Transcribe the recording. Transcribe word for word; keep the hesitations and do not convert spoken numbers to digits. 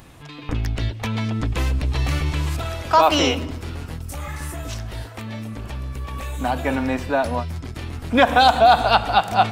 Coffee. Not gonna miss that one.